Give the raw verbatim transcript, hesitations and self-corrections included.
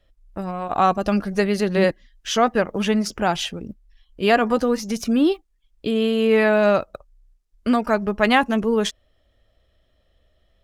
А потом, когда видели шопер, уже не спрашивали. И я работала с детьми, и, ну, как бы понятно было, что